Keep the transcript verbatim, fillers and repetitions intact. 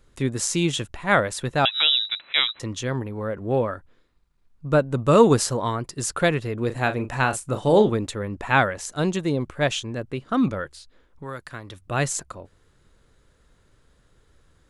through the siege of Paris without and Germany were at war. But the bow whistle aunt is credited with having passed the whole winter in Paris under the impression that the Humberts were a kind of bicycle.